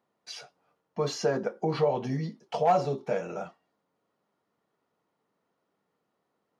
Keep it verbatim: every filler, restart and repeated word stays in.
possède aujourd'hui trois hôtels.